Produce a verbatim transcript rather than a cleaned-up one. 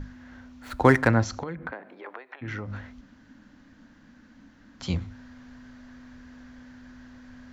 Сколько насколько я выгляжу